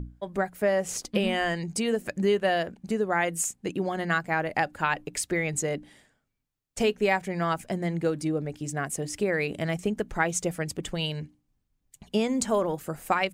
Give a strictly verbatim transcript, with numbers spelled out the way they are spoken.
breakfast mm-hmm. and do the do the do the rides that you want to knock out at Epcot, experience it, take the afternoon off, and then go do a Mickey's Not So Scary. And I think the price difference between in total for five